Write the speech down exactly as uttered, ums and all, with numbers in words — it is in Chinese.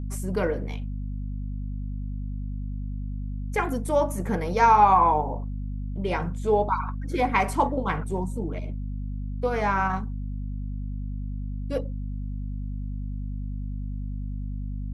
十个人呢、欸，这样子桌子可能要两桌吧，而且还凑不满桌数嘞。对啊，对。